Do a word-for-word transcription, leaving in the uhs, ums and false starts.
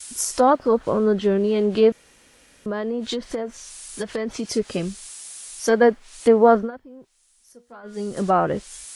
start off on the journey and gave money just as the fancy took him, so that there was nothing surprising about it.